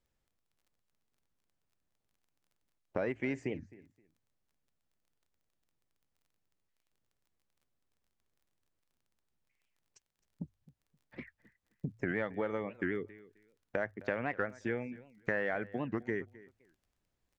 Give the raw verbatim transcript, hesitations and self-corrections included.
Está difícil. Estoy de acuerdo contigo. O sea, escuchar una canción que llega al punto que